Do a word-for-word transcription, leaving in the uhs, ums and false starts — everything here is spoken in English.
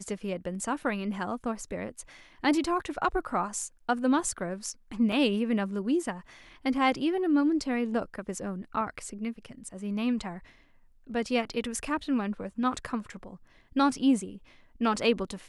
if he had been suffering in health or spirits, and he talked of Uppercross, of the Musgroves, nay, even of Louisa, and had even a momentary look of his own arch significance as he named her. But yet it was Captain Wentworth not comfortable, not easy, not able to